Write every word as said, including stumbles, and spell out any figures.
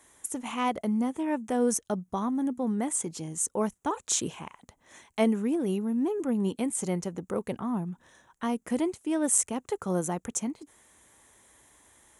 must have had another of those abominable messages or thoughts she had. And really, remembering the incident of the broken arm, I couldn't feel as skeptical as I pretended.